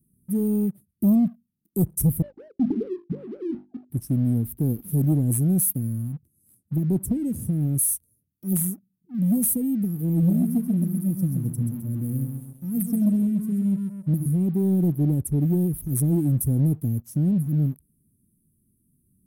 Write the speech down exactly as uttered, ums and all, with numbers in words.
این اتفاق که میفته خیلی راضی نیستم و به طور خاص از یه سری دقایقی که نقل کرده تو مقاله، از جمله اینکه نهاد رگولاتوری فضای اینترنت در چین، همون